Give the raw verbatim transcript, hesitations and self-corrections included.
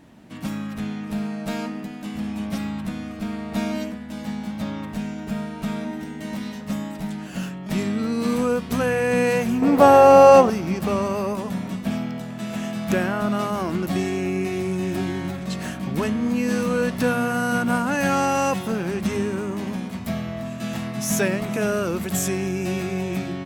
You were playing volleyball down on the beach. When you were done, I offered you a sand-covered sea.